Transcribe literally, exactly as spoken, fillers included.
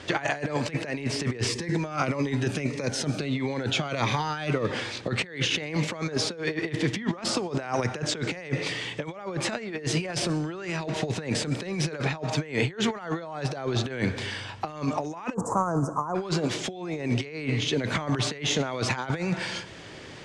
I, I don't think that needs to be a stigma. I don't need to think that's something you want to try to hide or, or carry shame from it. So if, if you wrestle with that, like, that's okay. And what I would tell you is he has some really helpful things, some things that have helped me. Here's what I realized I was doing. Um, a lot of times I wasn't fully engaged in a conversation I was having